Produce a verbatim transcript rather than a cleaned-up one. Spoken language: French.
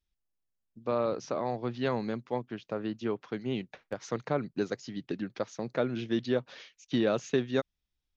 Bah, ça en revient au même point que je t'avais dit au premier, une personne calme, les activités d'une personne calme, je vais dire, ce qui est assez bien.